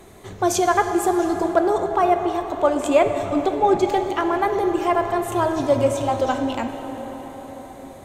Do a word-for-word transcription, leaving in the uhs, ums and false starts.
Masyarakat bisa mendukung penuh upaya pihak kepolisian untuk mewujudkan keamanan dan diharapkan selalu jaga silaturahmi.